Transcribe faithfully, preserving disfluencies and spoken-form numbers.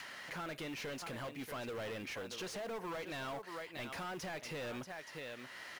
Conic Insurance can help you find the right insurance. Just head over right now and contact him